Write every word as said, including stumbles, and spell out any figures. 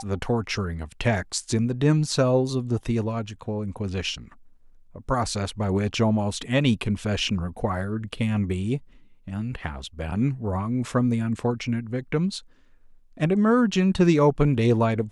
the torturing of texts in the dim cells of the Theological Inquisition, a process by which almost any confession required can be, and has been, wrung from the unfortunate victims, and emerge into the open daylight of